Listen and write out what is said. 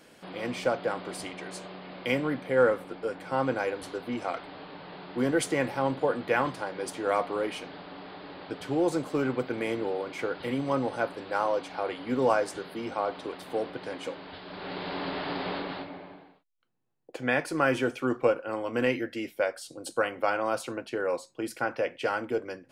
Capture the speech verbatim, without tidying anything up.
and shutdown procedures, and repair of the, the common items of the V HUC. We understand how important downtime is to your operation. The tools included with the manual will ensure anyone will have the knowledge how to utilize the V HUG to its full potential. To maximize your throughput and eliminate your defects when spraying vinyl ester materials, please contact John Goodman